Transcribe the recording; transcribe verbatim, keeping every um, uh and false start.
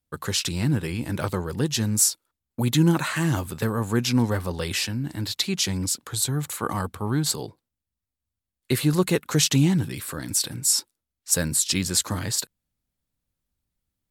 For Christianity and other religions, we do not have their original revelation and teachings preserved for our perusal. If you look at Christianity, for instance, since Jesus Christ